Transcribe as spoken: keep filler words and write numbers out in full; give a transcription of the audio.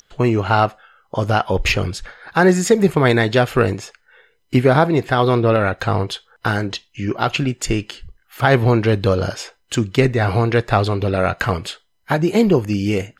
when you have other options. And it's the same thing for my Naija friends. If you're having a one thousand dollars account and you actually take five hundred dollars to get their one hundred thousand dollars account, at the end of the year,